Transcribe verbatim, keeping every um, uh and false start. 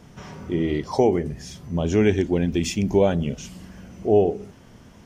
eh, jóvenes mayores de cuarenta y cinco años o